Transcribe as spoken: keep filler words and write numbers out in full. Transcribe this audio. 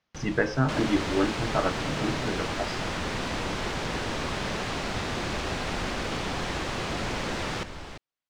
Sie besser an die hohen Temperaturen angepasst.